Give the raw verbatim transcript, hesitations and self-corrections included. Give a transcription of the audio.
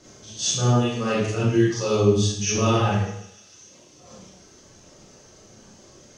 smelling like underclothes in July.